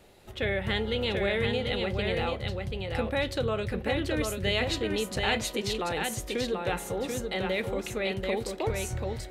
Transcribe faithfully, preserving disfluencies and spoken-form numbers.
After handling and wearing it and wetting it out. And wetting it out. Compared to a lot of competitors, they actually need to add stitch lines through the baffles and therefore create cold spots.